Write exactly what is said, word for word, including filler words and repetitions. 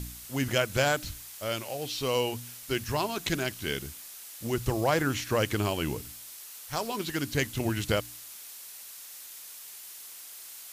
we've got that, and also the drama connected with the writer's strike in Hollywood. How long is it going to take till we're just at